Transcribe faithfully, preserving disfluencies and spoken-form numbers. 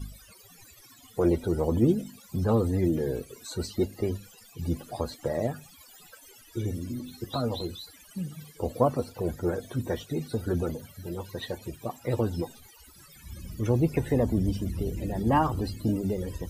On est aujourd'hui dans une société dite prospère et c'est pas heureuse. Mmh. Pourquoi? Parce qu'on peut tout acheter sauf le bonheur. Le bonheur ne s'achète pas, heureusement. Aujourd'hui, que fait la publicité? Elle a l'art de stimuler l'incertitude.